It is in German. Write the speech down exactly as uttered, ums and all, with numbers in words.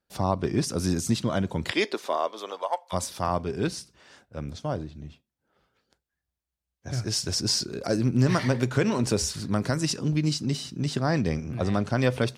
Farbe ist. Also es ist nicht nur eine konkrete Farbe, sondern überhaupt was Farbe ist. Ähm, das weiß ich nicht. Das ja. ist, das ist, also ne, man, wir können uns das, man kann sich irgendwie nicht, nicht, nicht reindenken. Nee. Also man kann ja vielleicht